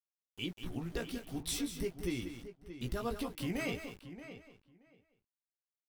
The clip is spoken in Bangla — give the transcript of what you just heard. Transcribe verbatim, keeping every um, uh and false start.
এই ফুলটা কি কুৎসিত দেখতে, এটা আবার কেউ কিনে?